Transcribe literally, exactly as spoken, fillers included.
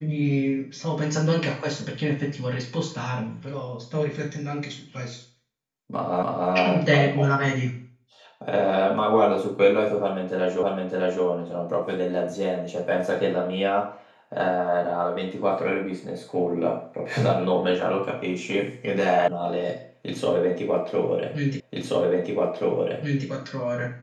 Quindi stavo pensando anche a questo perché in effetti vorrei spostarmi, però stavo riflettendo anche su questo. Ma, Te come la vedi? eh, ma guarda, su quello hai totalmente ragione, totalmente ragione, sono proprio delle aziende, cioè pensa che la mia eh, era la ventiquattro ore Business School, proprio dal nome già lo capisci, ed è il canale Il Sole ventiquattro Ore, venti il Sole ventiquattro Ore. ventiquattro ore.